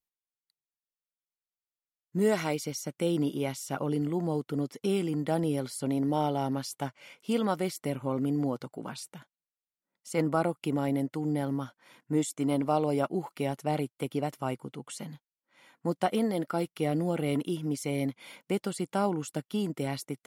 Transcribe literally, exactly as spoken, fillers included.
Myöhäisessä teini-iässä olin lumoutunut Elin Danielssonin maalaamasta Hilma Westerholmin muotokuvasta. Sen barokkimainen tunnelma, mystinen valo ja uhkeat värit tekivät vaikutuksen. Mutta ennen kaikkea nuoreen ihmiseen vetosi taulusta kiinteästi